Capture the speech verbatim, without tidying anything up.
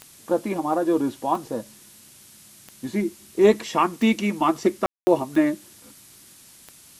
प्रति हमारा जो रिस्पॉन्स है, इसी एक शांति की मानसिकता को हमने